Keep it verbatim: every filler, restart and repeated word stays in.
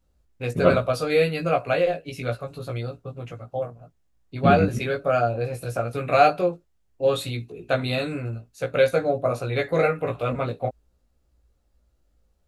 Este, me la Vale. paso bien yendo a la playa y si vas con tus amigos, pues mucho mejor, ¿no? Igual Ujú. sirve para desestresarte un rato o si también se presta como para salir a correr por todo el malecón.